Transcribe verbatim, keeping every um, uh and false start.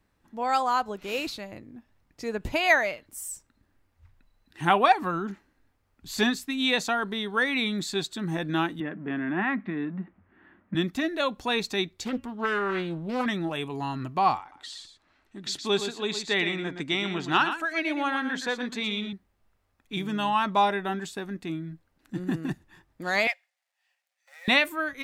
moral obligation to the parents. However, since the E S R B rating system had not yet been enacted, Nintendo placed a temporary warning label on the box, explicitly, explicitly stating that the game was not for anyone under seventeen, even mm-hmm. though I bought it under seventeen. Mm-hmm. Right? Never